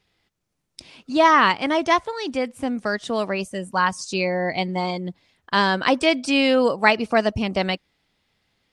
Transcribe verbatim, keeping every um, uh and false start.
Yeah, and I definitely did some virtual races last year, and then um, I did do right before the pandemic